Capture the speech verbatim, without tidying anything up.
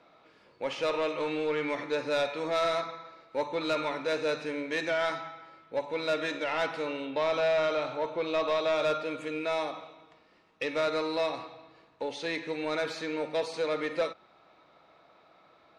وشر الأمور محدثاتها وكل محدثة بدعة وكل بدعة ضلالة وكل ضلالة في النار. عباد الله، أوصيكم ونفسي المقصر بتقوى